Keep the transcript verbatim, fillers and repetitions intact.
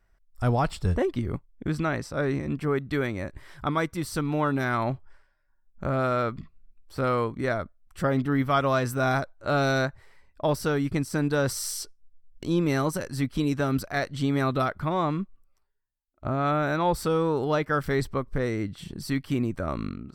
I watched it. Thank you. It was nice. I enjoyed doing it. I might do some more now. Uh, so, yeah, trying to revitalize that. Uh, also, you can send us emails at zucchinithumbs at gmail dot com. Uh, and also like our Facebook page, Zucchini Thumbs.